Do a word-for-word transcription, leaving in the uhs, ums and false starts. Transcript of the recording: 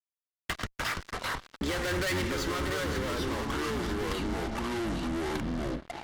Я тогда не посмотрел.